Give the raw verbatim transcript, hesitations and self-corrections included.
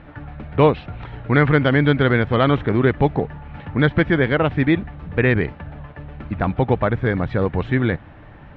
Dos. Un enfrentamiento entre venezolanos que dure poco. Una especie de guerra civil breve. Y tampoco parece demasiado posible.